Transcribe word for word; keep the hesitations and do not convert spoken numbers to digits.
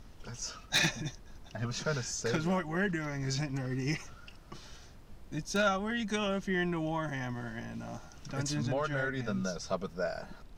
That's. I was trying to say. Because what we're doing isn't nerdy. It's uh, where you go if you're into Warhammer and uh, Dungeons and Dragons. It's more nerdy than this. How about that?